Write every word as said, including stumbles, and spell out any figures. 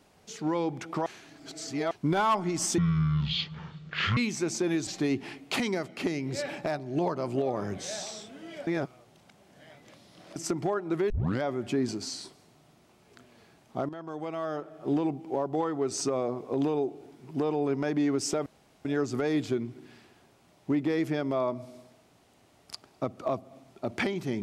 robed Christ. Now he sees Jesus in his day, King of Kings and Lord of Lords. Yeah. It's important the vision we have of Jesus. I remember when our little our boy was uh, a little little, and maybe he was seven years of age, and we gave him a, a, a, a painting